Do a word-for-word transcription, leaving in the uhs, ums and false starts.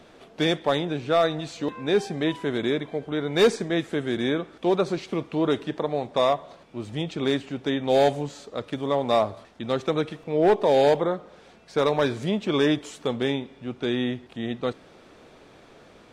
tempo ainda, já iniciou nesse mês de fevereiro e concluíram nesse mês de fevereiro toda essa estrutura aqui para montar os vinte leitos de U T I novos aqui do Leonardo. E nós estamos aqui com outra obra, que serão mais vinte leitos também de U T I que nós